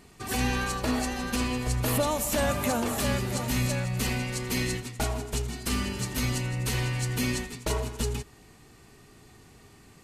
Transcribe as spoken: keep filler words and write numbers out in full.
Full circle.